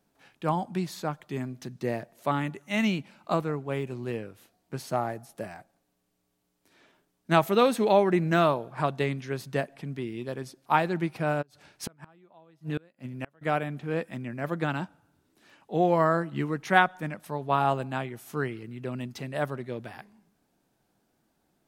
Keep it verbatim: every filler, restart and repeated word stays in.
Don't be sucked into debt. Find any other way to live besides that. Now, for those who already know how dangerous debt can be, that is either because somehow you always knew it and you never got into it and you're never gonna, or you were trapped in it for a while and now you're free and you don't intend ever to go back.